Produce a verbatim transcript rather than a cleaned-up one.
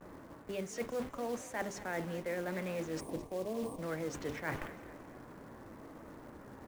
The encyclical satisfied neither Lamennais' supporters nor his detractors.